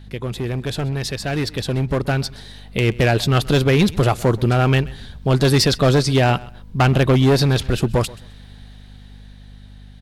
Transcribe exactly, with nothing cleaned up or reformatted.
que considerem que són necessaris, que són importants eh, per als nostres veïns, doncs, afortunadament moltes d'aquestes coses ja van recollides en el pressupost.